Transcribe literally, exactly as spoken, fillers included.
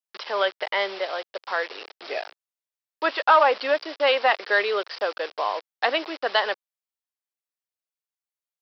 until, like, the end at, like, the party. Yeah. Which, oh, I do have to say that Gertie looks so good bald. I think we said that in a